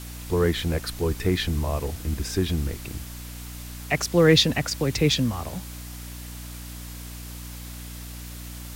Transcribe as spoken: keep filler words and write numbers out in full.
Exploration-exploitation model in decision-making. Exploration-exploitation model.